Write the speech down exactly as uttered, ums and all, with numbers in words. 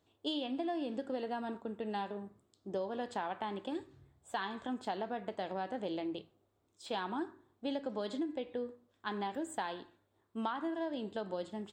ఈ ఎండలో ఎందుకు వెళదామనుకుంటున్నారు? దోవలో చావటానికా? సాయంత్రం చల్లబడ్డ తర్వాత వెళ్ళండి. శ్యామ, వీళ్ళకు భోజనం పెట్టు అన్నారు సాయి. మాధవరావు ఇంట్లో భోజనం